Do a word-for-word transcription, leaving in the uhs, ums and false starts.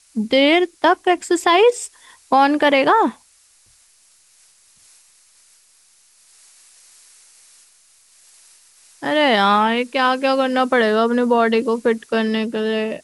देर तक एक्सरसाइज कौन करेगा? अरे यार ये क्या क्या करना पड़ेगा अपनी बॉडी को फिट करने के लिए।